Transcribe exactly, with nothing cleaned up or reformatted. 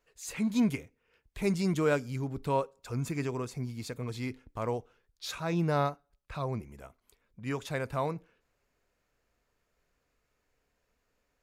생긴 게 텐진 조약 이후부터 전 세계적으로 생기기 시작한 것이 바로 차이나타운입니다. 뉴욕 차이나타운